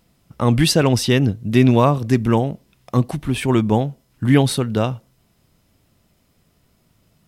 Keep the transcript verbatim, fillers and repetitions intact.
Un bus à l'ancienne, des noirs, des blancs, un couple sur le banc, lui en soldat.